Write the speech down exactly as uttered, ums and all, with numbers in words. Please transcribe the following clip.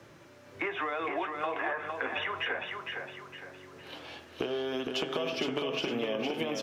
Czy Kościół był, czy nie? Mówiąc